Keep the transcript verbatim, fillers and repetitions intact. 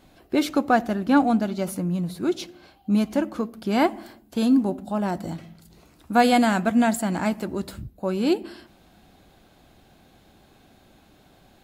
besh ko'paytirilgan o'n darajasi minus uch metr kubga teng bo'lib qoladi. Va yana bir narsani aytib o'tib qo'yay.